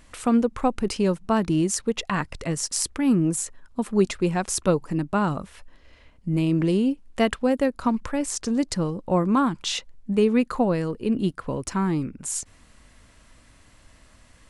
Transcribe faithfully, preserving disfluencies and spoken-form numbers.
from the property of bodies which act as springs, of which we have spoken above, namely, that whether compressed little or much, they recoil in equal times.